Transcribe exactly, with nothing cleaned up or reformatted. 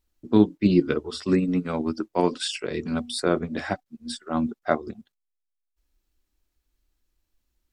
Old Beaver was leaning over the balustrade and observing the happenings around the pavilion.